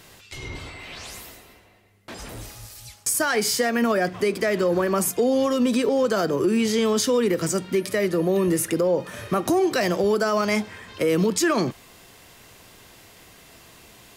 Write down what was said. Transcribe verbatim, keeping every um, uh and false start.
さあ、いち試合目の方やっていきたいと思います。オール右オーダーの初陣を勝利で飾っていきたいと思うんですけど、まあ、今回のオーダーはね、えー、もちろん、